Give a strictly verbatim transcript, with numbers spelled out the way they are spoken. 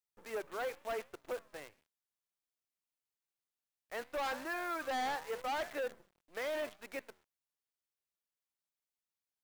would be a great place to put things. And so I knew that if I could manage to get the